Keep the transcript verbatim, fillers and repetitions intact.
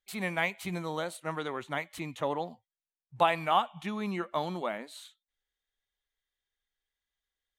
eighteen and nineteen in the list. Remember, there was nineteen total. By not doing your own ways,